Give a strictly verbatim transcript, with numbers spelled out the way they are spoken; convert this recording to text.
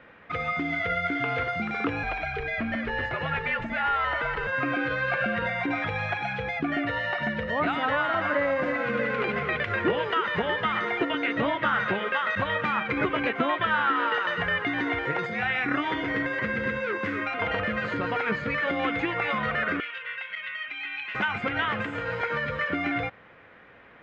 Junior. Nas, nas.